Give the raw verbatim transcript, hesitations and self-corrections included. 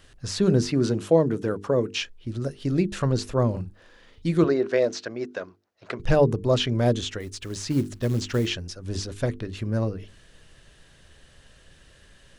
As soon as he was informed of their approach, he, le- he leaped from his throne, eagerly advanced to meet them, and compelled the blushing magistrates to receive the demonstrations of his affected humility.